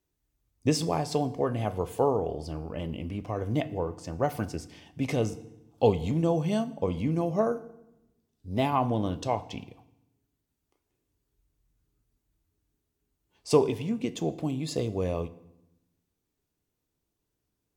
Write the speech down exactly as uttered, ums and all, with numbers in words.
This is why it's so important to have referrals and, and, and be part of networks and references, because, oh, you know him or you know her? Now I'm willing to talk to you. So if you get to a point you say, well,